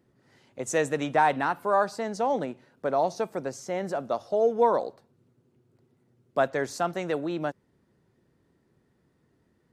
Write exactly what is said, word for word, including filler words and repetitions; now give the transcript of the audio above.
It says that he died not for our sins only, but also for the sins of the whole world. But there's something that we must